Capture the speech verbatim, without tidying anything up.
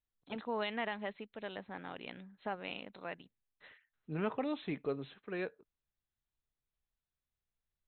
El jugo de naranja sí, pero la zanahoria no. Sabe rarito. No me acuerdo si cuando fui por allá,